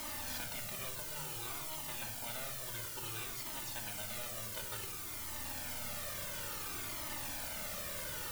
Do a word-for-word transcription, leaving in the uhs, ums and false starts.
Se tituló como abogado en la Escuela de Jurisprudencia del Seminario de Monterrey.